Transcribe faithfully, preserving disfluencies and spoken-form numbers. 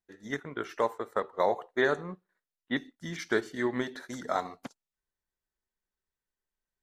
Reagierende Stoffe verbraucht werden, gibt die Stöchiometrie an.